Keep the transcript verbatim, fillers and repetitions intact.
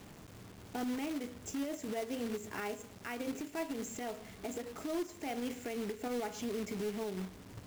A man with tears welling in his eyes identified himself as a close family friend before rushing into the home.